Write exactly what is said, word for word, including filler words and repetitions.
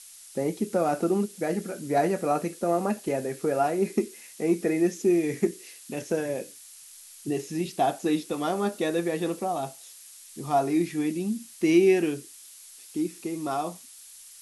Tem que tomar, todo mundo que viaja pra, viaja pra lá tem que tomar uma queda. E foi lá e entrei nesse, nessa, nesses status aí de tomar uma queda viajando pra lá. Eu ralei o joelho inteiro. Fiquei, fiquei mal.